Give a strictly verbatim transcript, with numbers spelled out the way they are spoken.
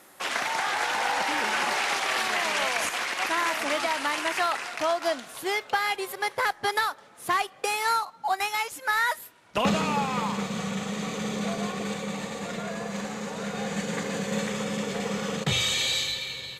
さあ、それでは参りましょう。東軍スーパーリズムタップの採点をお願いします。どうぞ。